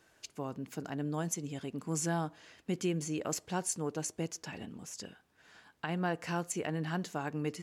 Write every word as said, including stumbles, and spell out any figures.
worden von einem neunzehnjährigen Cousin, mit dem sie aus Platznot das Bett teilen musste. Einmal karrt sie einen Handwagen mit